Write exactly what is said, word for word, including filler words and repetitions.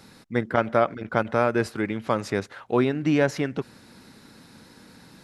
Me encanta, me encanta destruir infancias. Hoy en día siento